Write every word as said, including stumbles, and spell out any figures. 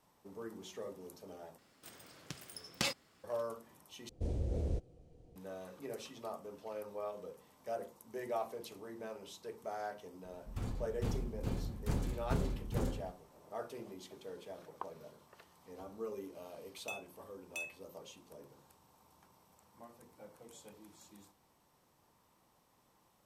Bree was struggling tonight. Her, she's, uh, you know, she's not been playing well, but got a big offensive rebound and a stick back, and uh, played eighteen minutes. And, you know, I need Katerra Chapel. Our team needs Katerra Chapel to play better. And I'm really uh, excited for her tonight because I thought she played better. Martha, uh, Coach said he's, he's